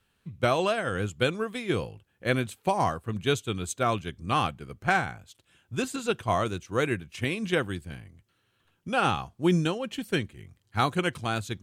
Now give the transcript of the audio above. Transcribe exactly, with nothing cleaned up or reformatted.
Bel Air has been revealed, and it's far from just a nostalgic nod to the past. This is a car that's ready to change everything. Now, we know what you're thinking. How can a classic